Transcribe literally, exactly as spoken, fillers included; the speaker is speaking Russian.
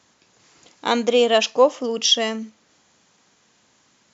андрей рожков лучшее